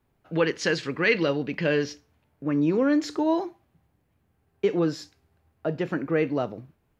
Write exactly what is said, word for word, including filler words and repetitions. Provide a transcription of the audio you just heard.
what it says for grade level, because when you were in school, it was a different grade level.